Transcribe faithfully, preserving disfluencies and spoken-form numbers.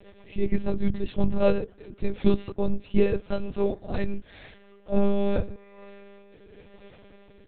hier geht es halt üblich runter, der Fluss, und hier ist dann so ein, äh,